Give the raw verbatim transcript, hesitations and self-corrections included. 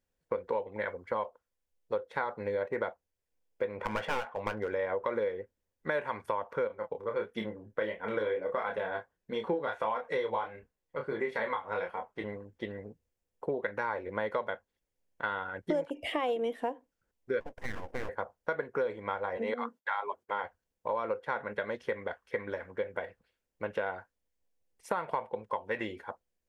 ส่วนตัวผมเนี่ยผมชอบรสชาติเนื้อที่แบบเป็นธรรมชาติของมันอยู่แล้วก็เลยไม่ได้ทำซอสเพิ่มครับผมก็คือกินไปอย่างนั้นเลยแล้วก็อาจจะมีคู่กับซอส เอ วัน ก็คือที่ใช้หมักนั่นแหละครับกินกินคู่กันได้หรือไม่ก็แบบอ่าเกลือพริกไทยไหมคะเกลือพริกไทยครับถ้าเป็นเกลือหิมาลัยนี่ก็จะอร่อยมากเพราะว่ารสชาติมันจะไม่เค็มแบบเค็มแหลมเกินไปมันจะสร้างความกลมกล่อมได้ดีครับ